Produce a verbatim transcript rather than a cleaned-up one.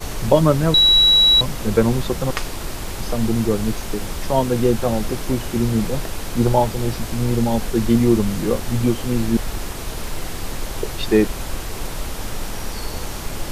Bana ne ben onu satın sen bunu görmek isterim. Şu anda G T altı full sürümüyle yirmi altı Mayıs iki bin yirmi altıda geliyorum diyor. Videosunu izliyor. İşte